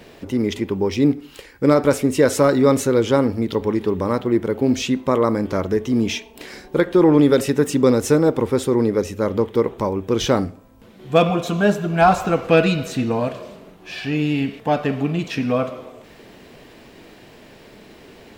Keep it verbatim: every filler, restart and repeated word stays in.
Timiș Titu Bojin, Înalt Preasfinția sa Ioan Selejan, mitropolitul Banatului, precum și parlamentar de Timiș. Rectorul Universității Bănățene, profesor universitar doctor Paul Pârșan. Vă mulțumesc dumneavoastră părinților și poate bunicilor